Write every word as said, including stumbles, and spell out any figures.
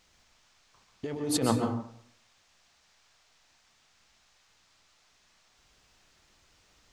Ya evolucionó.